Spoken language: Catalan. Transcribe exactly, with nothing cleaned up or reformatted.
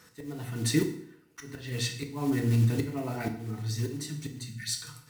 El sistema defensiu protegeix igualment l'interior elegant d'una residència amb principesca.